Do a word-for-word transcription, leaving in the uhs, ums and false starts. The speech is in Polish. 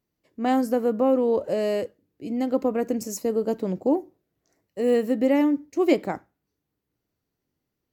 mając do wyboru y, innego pobratymcę swojego gatunku, y, wybierają człowieka.